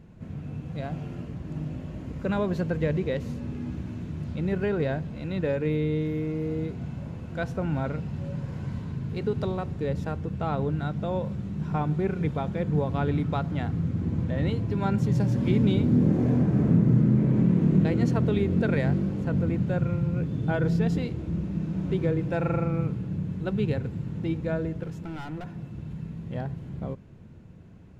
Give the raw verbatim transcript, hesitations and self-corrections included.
Ya. Kenapa bisa terjadi, guys? Ini real ya. Ini dari customer itu telat, guys, satu tahun atau hampir dipakai dua kali lipatnya. Dan ini cuman sisa segini. Kayaknya satu liter ya. Satu liter harusnya sih tiga liter lebih, kan? Tiga liter setengahan lah. Ya, kalau